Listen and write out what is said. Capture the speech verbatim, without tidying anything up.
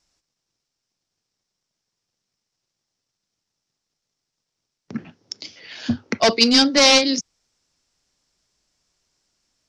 Opinión de él.